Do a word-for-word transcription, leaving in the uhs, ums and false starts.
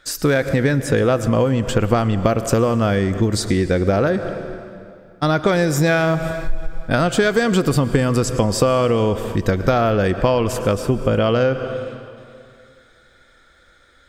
stu jak nie więcej lat z małymi przerwami, Barcelona i Górski i tak dalej. A na koniec dnia, ja, znaczy ja wiem, że to są pieniądze sponsorów i tak dalej, Polska, super, ale